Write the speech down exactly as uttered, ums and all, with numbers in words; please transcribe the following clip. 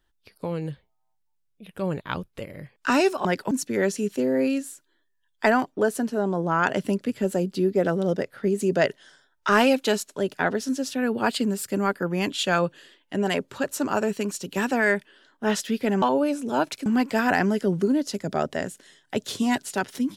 you're going, you're going out there. I have like conspiracy theories. I don't listen to them a lot, I think because I do get a little bit crazy, but I have just like, ever since I started watching the Skinwalker Ranch show, and then I put some other things together last week, and I've always loved, oh my God, I'm like a lunatic about this. I can't stop thinking